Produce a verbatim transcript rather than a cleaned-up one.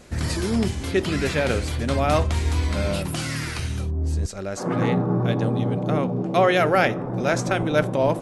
Two Hidden in the Shadows. Been a while um, since I last played. I don't even... Oh, oh yeah, right. The last time we left off,